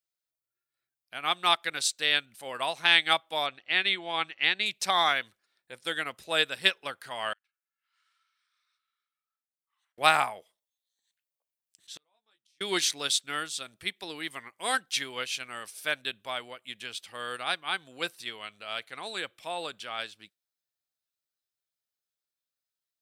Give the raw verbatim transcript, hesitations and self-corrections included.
And I'm not going to stand for it. I'll hang up on anyone, anytime, if they're going to play the Hitler card. Wow. So all my Jewish listeners and people who even aren't Jewish and are offended by what you just heard, I'm, I'm with you, and I can only apologize because